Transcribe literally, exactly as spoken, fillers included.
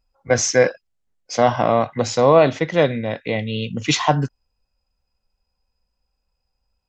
بس صراحة اه بس هو الفكرة ان يعني مفيش حد